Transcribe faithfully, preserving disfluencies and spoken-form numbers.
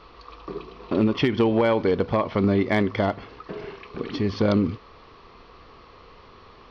and the tube's all welded apart from the end cap, which is um,